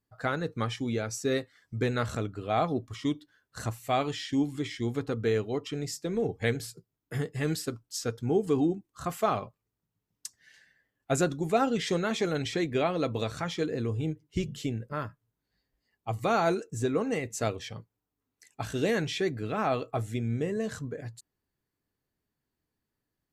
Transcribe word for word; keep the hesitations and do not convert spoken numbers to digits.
כאן את מה שהוא יעשה בנחל גרר, הוא פשוט חפר שוב ושוב את הבארות שנסתמו, הם, הם סתמו והוא חפר. אז התגובה הראשונה של אנשי גרר לברכה של אלוהים היא קנאה, אבל זה לא נעצר שם. אחרי אנשי גרר, אבימלך בעצמו,